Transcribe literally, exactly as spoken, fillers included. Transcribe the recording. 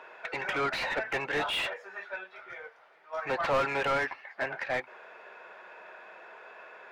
includes Hebden Bridge, Mytholmroyd and Crag.